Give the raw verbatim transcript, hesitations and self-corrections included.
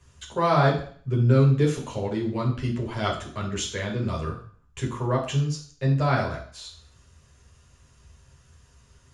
Describe the known difficulty one people have to understand another, to corruptions and dialects.